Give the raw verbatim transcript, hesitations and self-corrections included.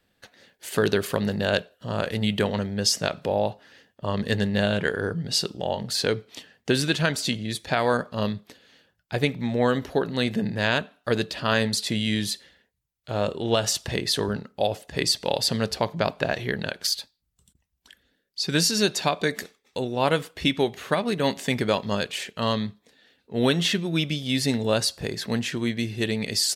further from the net, uh, and you don't want to miss that ball um, in the net or miss it long. So those are the times to use power. Um, I think more importantly than that are the times to use uh, less pace or an off-pace ball. So I'm going to talk about that here next. So this is a topic a lot of people probably don't think about much. Um, when should we be using less pace? When should we be hitting a